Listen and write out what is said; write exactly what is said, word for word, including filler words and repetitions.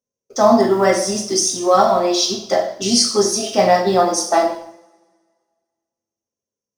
de l'oasis de Siwa en Égypte jusqu'aux îles Canaries en Espagne.